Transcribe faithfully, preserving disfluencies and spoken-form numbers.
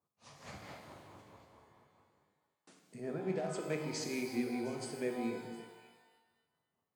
Yeah, maybe that's what Mickey sees. He, he wants to maybe